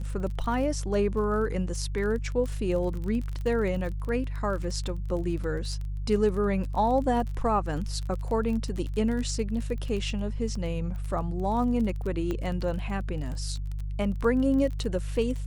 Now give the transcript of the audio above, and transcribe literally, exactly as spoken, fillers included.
for the pious laborer in the spiritual field reaped therein a great harvest of believers, delivering all that province according to the inner signification of his name from long iniquity and unhappiness, and bringing it to the faith